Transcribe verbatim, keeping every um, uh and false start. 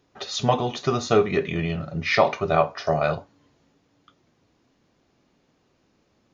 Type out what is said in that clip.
smuggled to the Soviet Union and shot without trial.